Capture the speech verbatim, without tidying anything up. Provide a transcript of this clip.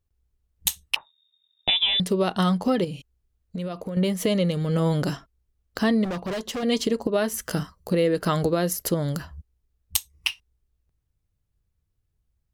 Abantu ba Ankole nibakunda enseenene munonga kandi nibakora kyona ekiri kubaasika kureebeka ngu baazitunga.